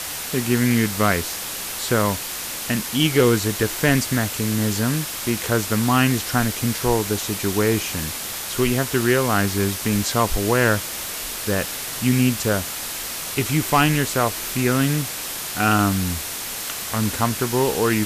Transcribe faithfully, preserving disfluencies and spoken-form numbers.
They're giving you advice. So, an ego is a defense mechanism because the mind is trying to control the situation. So what you have to realize is, being self-aware, that you need to, if you find yourself feeling um, uncomfortable, or you